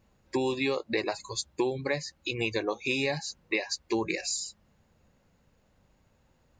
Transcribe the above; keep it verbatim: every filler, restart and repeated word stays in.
Estudio de las costumbres y mitologías de Asturias.